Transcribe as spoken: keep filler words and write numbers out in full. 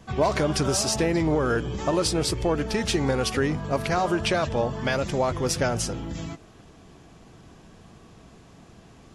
Welcome to the Sustaining Word, a listener-supported teaching ministry of Calvary Chapel, Manitowoc, Wisconsin.